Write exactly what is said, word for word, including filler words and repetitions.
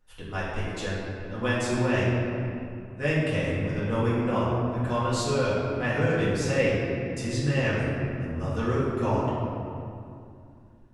at my picture and went away. Then came with a knowing nod the connoisseur, and I heard him say, "'Tis Mary, the Mother of God."